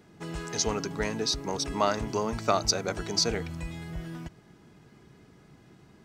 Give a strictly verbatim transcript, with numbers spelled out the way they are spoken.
is one of the grandest, most mind-blowing thoughts I've ever considered.